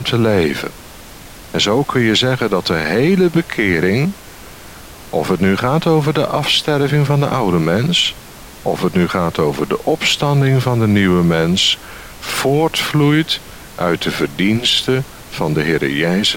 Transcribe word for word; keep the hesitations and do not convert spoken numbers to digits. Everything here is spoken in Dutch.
te leven. En zo kun je zeggen dat de hele bekering, of het nu gaat over de afsterving van de oude mens, of het nu gaat over de opstanding van de nieuwe mens, voortvloeit uit de verdiensten van de Heere Jezus